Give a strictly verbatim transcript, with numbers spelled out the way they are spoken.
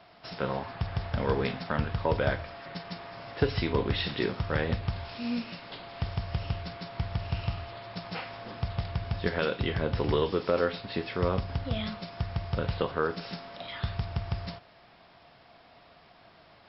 Bill, and we're waiting for him to call back to see what we should do, right? Is your head, your head's a little bit better since you threw up? Yeah. But it still hurts?